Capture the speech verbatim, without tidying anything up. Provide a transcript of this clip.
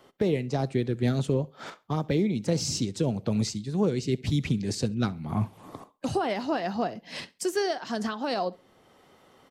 被人家觉得，比方说啊，北一女在写这种东西，就是会有一些批评的声浪吗？会会会，就是很常会有